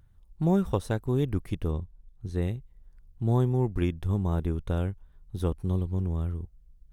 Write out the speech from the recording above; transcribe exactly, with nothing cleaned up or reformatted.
মই সঁচাকৈয়ে দুঃখিত যে মই মোৰ বৃদ্ধ মা-দেউতাৰ যত্ন ল'ব নোৱাৰো।